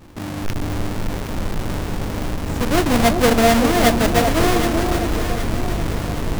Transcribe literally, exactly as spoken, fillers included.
Сегодня на первое мая подготовили